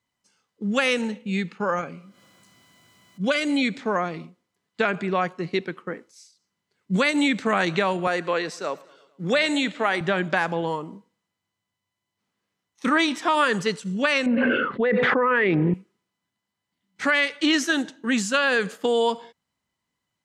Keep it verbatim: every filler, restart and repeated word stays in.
when you pray. When you pray, don't be like the hypocrites. When you pray, go away by yourself. When you pray, don't babble on. Three times it's when we're praying. Prayer isn't reserved for